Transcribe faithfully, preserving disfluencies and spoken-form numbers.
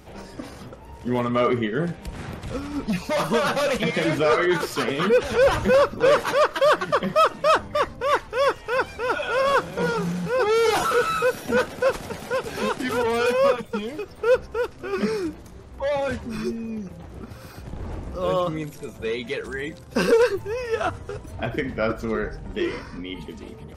You want him out here? You want him out here? Is that what you're saying? You want him out here? Fuck me. Oh. Which means because they get raped? Yeah. I think that's where they need to be.